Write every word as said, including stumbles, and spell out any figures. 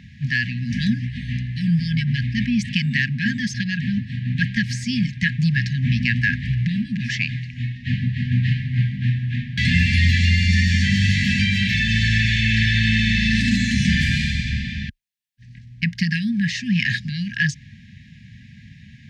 در یونان عنوان مطلبی است که در بعد از خبرها به تفصیل تقدیمتان می‌گردد. با ما باشید. ابتدا مشروع اخبار از